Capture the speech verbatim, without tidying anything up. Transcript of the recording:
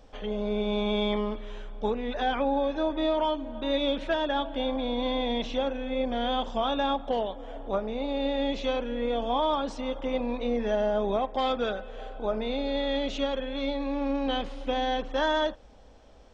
قل أعوذ برب الفلق من شر ما خلق ومن شر غاسق إذا وقب ومن شر النفاثات